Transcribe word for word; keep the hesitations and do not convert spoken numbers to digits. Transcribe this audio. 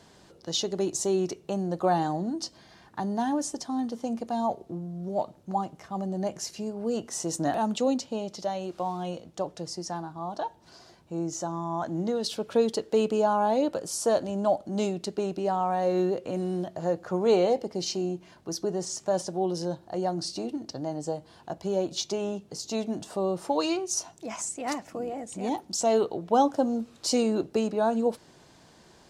the sugar beet seed in the ground, and now is the time to think about what might come in the next few weeks, isn't it? I'm joined here today by Doctor Susanna Harder, who's our newest recruit at B B R O, but certainly not new to B B R O in her career, because she was with us first of all as a, a young student and then as a, a PhD student for four years. Yes, yeah, four years. Yeah. yeah. So welcome to B B R O. You're